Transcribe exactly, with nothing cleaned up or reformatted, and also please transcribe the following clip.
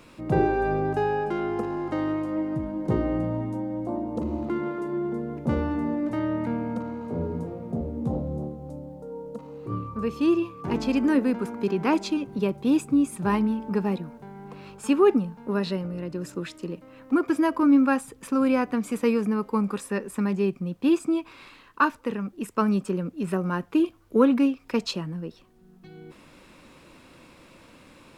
В эфире очередной выпуск передачи «Я песней с вами говорю». Сегодня, уважаемые радиослушатели, мы познакомим вас с лауреатом Всесоюзного конкурса самодеятельной песни, автором-исполнителем из Алма-Аты Ольгой Качановой.